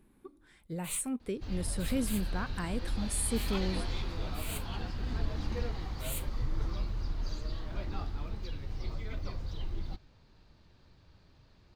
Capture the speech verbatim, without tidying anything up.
La santé ne se résume pas à être en cétose.